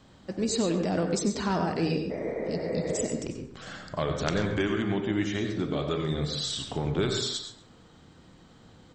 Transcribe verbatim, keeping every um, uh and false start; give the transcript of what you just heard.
მის სოლიდარობის მთავარი აქცენტი. არა, ძალიან ბევრი მოტივი შეიძლება ადამიანს ჰქონდეს